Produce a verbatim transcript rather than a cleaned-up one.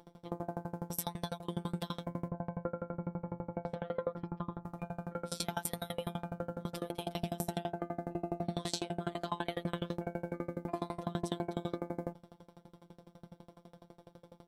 そんなの傲慢だ。それでもずっと幸せの意味を求めていた気がする。もし生まれ変われるなら、今度はちゃんと